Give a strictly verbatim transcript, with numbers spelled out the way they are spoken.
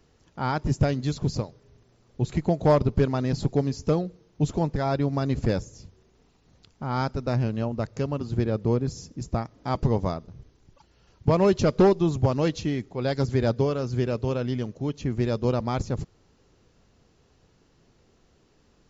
A ata está em discussão. Os que concordam permaneçam como estão, os contrários manifestem. A ata da reunião da Câmara dos Vereadores está aprovada. Boa noite a todos, boa noite, colegas vereadoras, vereadora Lilian Cucci, vereadora Márcia